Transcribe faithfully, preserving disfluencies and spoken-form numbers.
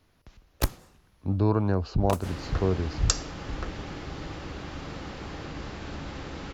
дурнев смотрит сторис